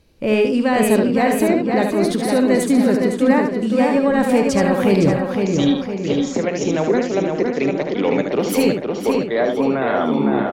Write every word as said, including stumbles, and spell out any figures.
eh, iba a desarrollarse la construcción de esta infraestructura y ya llegó la fecha, Rogelio. Sí, sí, se, se inaugura solamente treinta kilómetros, sí, porque sí, hay una... una